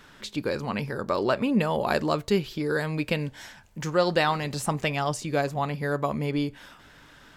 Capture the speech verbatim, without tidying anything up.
do you guys want to hear about? Let me know. I'd love to hear, and we can drill down into something else you guys want to hear about. Maybe